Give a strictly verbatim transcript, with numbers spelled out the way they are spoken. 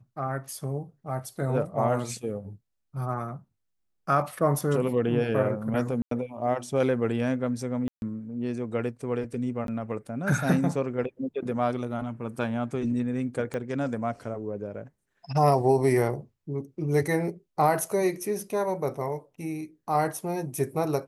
Arts हो, arts पे हूँ। अच्छा आर्ट्स और से हो। हाँ, आप कौन से चलो बढ़िया है यार, पढ़ रहे मैं तो हो? मैं तो आर्ट्स वाले बढ़िया हैं कम से कम। ये जो गणित वणित नहीं पढ़ना पड़ता है ना, साइंस और गणित में जो दिमाग लगाना पड़ता है, यहाँ तो इंजीनियरिंग कर करके ना दिमाग खराब हुआ जा रहा है। हाँ वो भी है। लेकिन आर्ट्स का एक चीज क्या मैं बताऊं कि आर्ट्स में जितना